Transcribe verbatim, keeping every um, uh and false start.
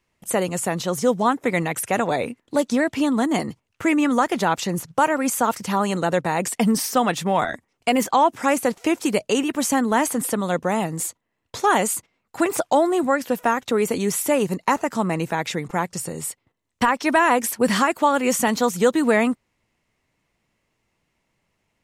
Setting essentials you'll want for your next getaway, like European linen, premium luggage options, buttery soft Italian leather bags, and so much more. And is all priced at fifty to eighty percent less than similar brands. Plus, Quince only works with factories that use safe and ethical manufacturing practices. Pack your bags with high-quality essentials you'll be wearing